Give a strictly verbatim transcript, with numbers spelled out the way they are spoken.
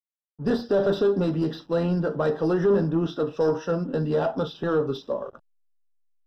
This deficit may be explained by collision-induced absorption in the atmosphere of the star.